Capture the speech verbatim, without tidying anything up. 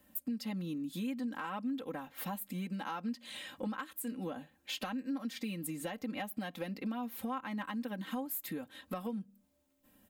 Termin jeden Abend oder fast jeden Abend um achtzehn Uhr standen und stehen sie seit dem ersten Advent immer vor einer anderen Haustür. Warum?